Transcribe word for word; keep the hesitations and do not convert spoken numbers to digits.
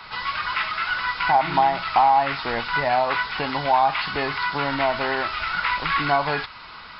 have my eyes ripped out than watch this for another another